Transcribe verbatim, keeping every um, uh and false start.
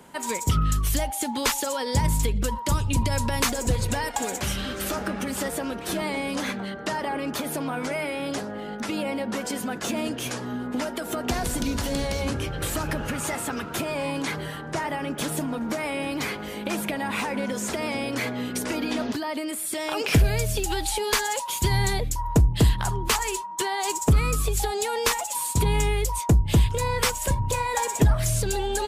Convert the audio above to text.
Fabric, flexible, so elastic, but don't you dare bend the bitch backwards. Fuck a princess, I'm a king. Bow down and kiss on my ring. Being a bitch is my kink. What the fuck else did you think? Fuck a princess, I'm a king. Bow down and kiss on my ring. It's gonna hurt, it'll sting. Spitting up blood in the sink. I'm crazy, but you like that. I bite back, dances on your nightstand. Never forget I blossom in the